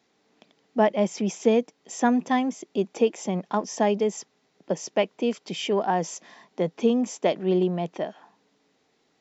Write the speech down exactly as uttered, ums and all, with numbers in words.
but as we said sometimes it takes an outsider's perspective to show us the things that really matter